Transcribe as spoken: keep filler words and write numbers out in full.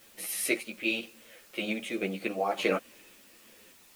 sixty p to YouTube, and you can watch it on